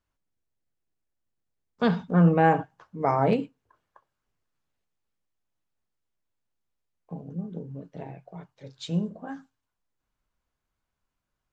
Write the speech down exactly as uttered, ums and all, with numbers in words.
Ah, a me, vai. uno, due, tre, quattro, cinque.